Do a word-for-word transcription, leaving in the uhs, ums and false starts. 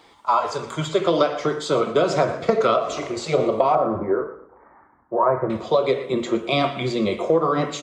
Uh, it's an acoustic electric, so it does have pickups. You can see on the bottom here where I can plug it into an amp using a quarter inch